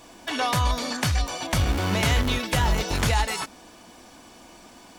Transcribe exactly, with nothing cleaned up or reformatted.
Man, you got it, you got it.